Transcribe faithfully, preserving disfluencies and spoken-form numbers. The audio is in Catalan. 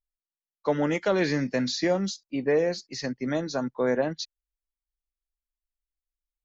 Comunica les intencions, idees i sentiments amb coherència.